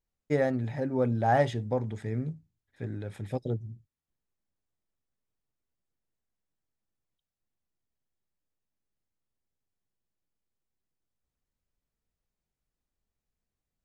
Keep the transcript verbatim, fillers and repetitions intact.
يعني الحلوة اللي عاشت برضو، فاهمني؟ في ال- في الفترة دي.